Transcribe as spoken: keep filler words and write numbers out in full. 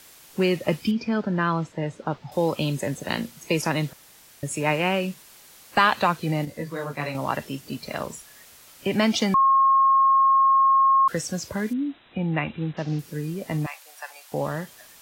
with a detailed analysis of the whole Ames incident. It's based on information from the C I A. That document is where we're getting a lot of these details. It mentions Christmas party in nineteen seventy-three and nineteen seventy-four,